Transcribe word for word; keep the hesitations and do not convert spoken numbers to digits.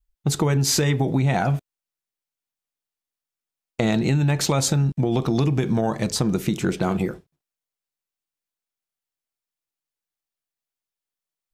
Let's go ahead and save what we have. And in the next lesson, we'll look a little bit more at some of the features down here.